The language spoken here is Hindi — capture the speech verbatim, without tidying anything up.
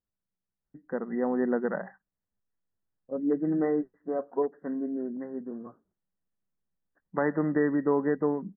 कर दिया मुझे लग रहा है। और लेकिन मैं इसमें आपको ऑप्शन भी नहीं नहीं दूंगा। भाई तुम दे भी दोगे तो